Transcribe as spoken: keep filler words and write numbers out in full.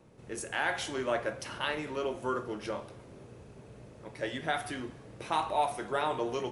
is actually like a tiny little vertical jump. Okay, you have to pop off the ground a little